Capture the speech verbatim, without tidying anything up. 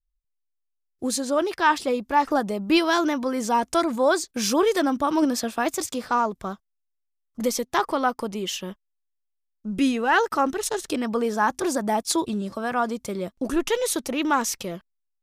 U sezoni kašlja i prehlade BioL nebulizator Voz žuri da nam pomogne sa švajcarskih Alpa, gde se tako lako diše. BioL kompresorski nebulizator za decu i njihove roditelje. Uključene su tri maske.